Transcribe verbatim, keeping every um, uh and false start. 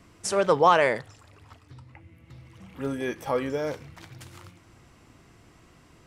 Or the water. Really, did it tell you that?